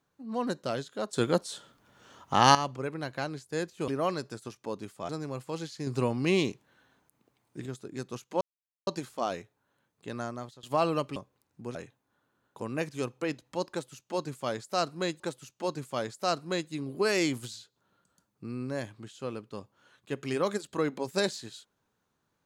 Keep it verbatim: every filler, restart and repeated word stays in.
Monetize, κάτσε, κάτσε. Α, πρέπει να κάνεις τέτοιο. Πληρώνεται στο Spotify. Να δημορφώσεις συνδρομή για το Spotify και να, να σας βάλω να πληρώνω. Connect your paid podcast to Spotify. Start making to Spotify. Start making waves. Ναι, μισό λεπτό. Και πληρώ και τις προϋποθέσεις.